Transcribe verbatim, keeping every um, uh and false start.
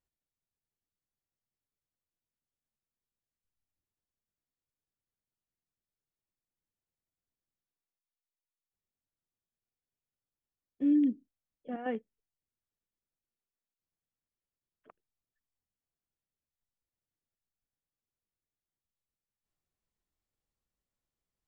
Ừ. Trời ơi.